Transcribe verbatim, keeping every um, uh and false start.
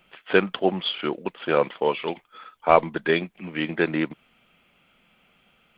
Zentrums für Ozeanforschung haben Bedenken wegen der Neben